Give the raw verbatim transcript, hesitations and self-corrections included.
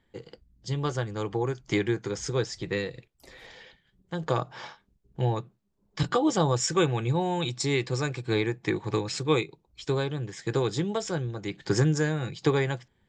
ジンバザーに登るっていうルートがすごい好きで、なんか、もう、高尾山はすごいもう日本一登山客がいるっていうほどすごい人がいるんですけど、ジンバザーまで行くと全然人がいなく